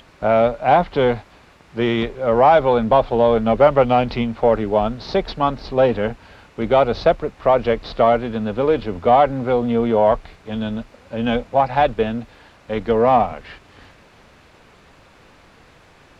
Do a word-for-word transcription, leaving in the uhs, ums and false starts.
Uh, after the arrival in Buffalo in November nineteen forty-one, six months later, we got a separate project started in the village of Gardenville, New York, in, an, in a, what had been a garage.